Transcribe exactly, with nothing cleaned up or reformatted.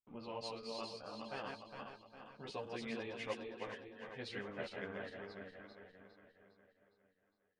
was also unfound, resulting in a troubled history with respect to